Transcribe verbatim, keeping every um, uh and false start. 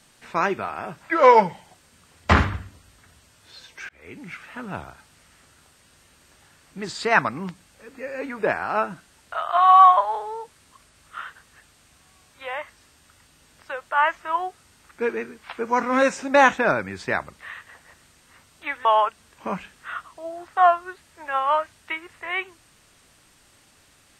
Fiver? Oh! Strange fella. Miss Salmon, are you there? Oh! Yes, Sir Basil. But, but, but what on earth's the matter, Miss Salmon? You mod. What? All those nasty things.